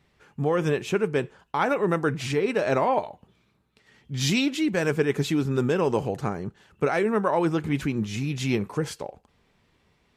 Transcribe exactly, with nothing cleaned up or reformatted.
more than it should have been. I don't remember Jada at all. Gigi benefited because she was in the middle the whole time, but I remember always looking between Gigi and Crystal.